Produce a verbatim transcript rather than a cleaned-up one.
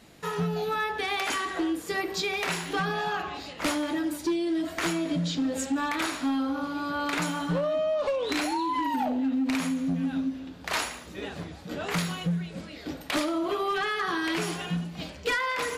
One that I've been searching for, but I'm still afraid to trust my heart. Mm-hmm. Oh, I